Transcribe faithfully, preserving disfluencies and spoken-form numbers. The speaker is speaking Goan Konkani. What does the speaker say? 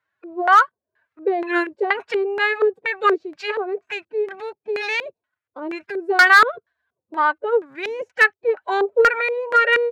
वा, बेंगळूरच्यान चेन्नय वचपी बशीची हांवें तिकीट बूक केली आनी तूं जाणा, म्हाका वीस टक्के ऑफर मेळ्ळी मरे.